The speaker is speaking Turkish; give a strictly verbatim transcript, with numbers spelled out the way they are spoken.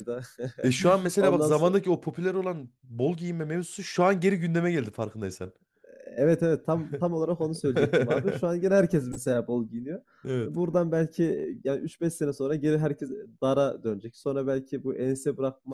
E şu an mesela bak Ondan sonra zamandaki o popüler olan bol giyinme mevzusu şu an geri gündeme geldi farkındaysan. evet evet tam tam olarak onu söyleyecektim abi. Şu an gene herkes mesela bol giyiniyor. Evet. Buradan belki yani üç beş sene sonra geri herkes dara dönecek. Sonra belki bu ense bırakma